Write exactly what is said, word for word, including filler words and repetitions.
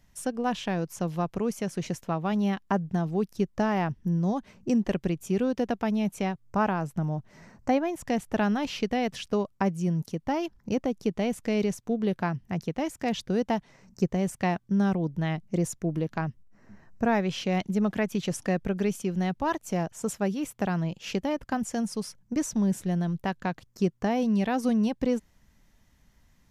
соглашаются в вопросе существования одного Китая, но интерпретируют это понятие по-разному. Тайваньская сторона считает, что один Китай – это Китайская республика, а китайская, что это Китайская народная республика. Правящая Демократическая прогрессивная партия со своей стороны считает консенсус бессмысленным, так как Китай ни разу не признал